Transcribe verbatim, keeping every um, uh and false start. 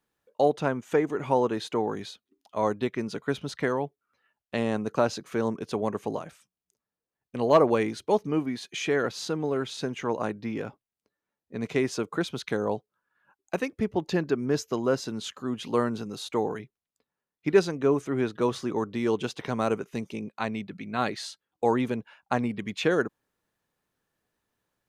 all-time favorite holiday stories are Dickens' A Christmas Carol and the classic film It's a Wonderful Life. In a lot of ways, both movies share a similar central idea. In the case of Christmas Carol, I think people tend to miss the lesson Scrooge learns in the story. He doesn't go through his ghostly ordeal just to come out of it thinking, I need to be nice, or even, I need to be charitable.